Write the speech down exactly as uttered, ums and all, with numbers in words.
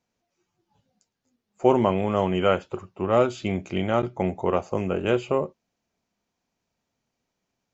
Forman una unidad estructural sinclinal con corazón de yeso y cúpula.